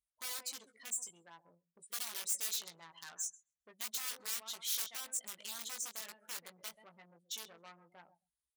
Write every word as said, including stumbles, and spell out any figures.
quietude of custody rather, befitting their station in that house, the vigilant watch of shepherds and of angels about a crib in Bethlehem of Judah long ago.